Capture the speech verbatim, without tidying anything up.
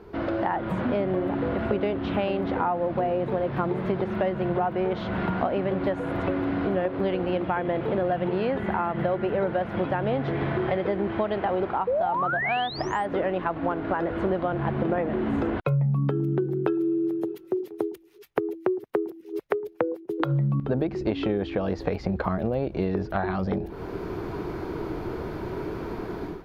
That in, if we don't change our ways when it comes to disposing rubbish or even just, you know, polluting the environment in eleven years, um, there will be irreversible damage, and it is important that we look after Mother Earth, as we only have one planet to live on at the moment. The biggest issue Australia is facing currently is our housing.